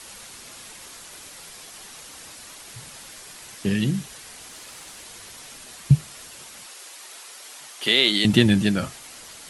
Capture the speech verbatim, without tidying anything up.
Ok. Ok, entiendo, entiendo.